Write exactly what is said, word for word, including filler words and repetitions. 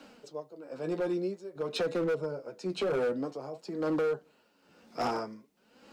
It's welcome. To, if anybody needs it, go check in with a, a teacher or a mental health team member. Um,